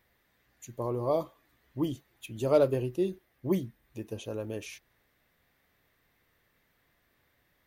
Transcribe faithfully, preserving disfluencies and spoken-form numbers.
Tu parleras ? Oui. Tu diras la vérité ? Oui, détacha la mèche.